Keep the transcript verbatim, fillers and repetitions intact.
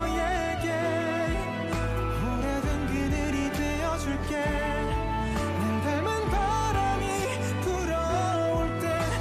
오래된 그늘이 되어줄게.